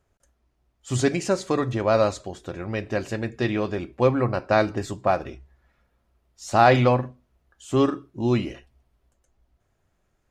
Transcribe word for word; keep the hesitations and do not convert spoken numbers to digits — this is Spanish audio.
Sus cenizas fueron llevadas posteriormente al cementerio del pueblo natal de su padre, Sailor-sur-Guye.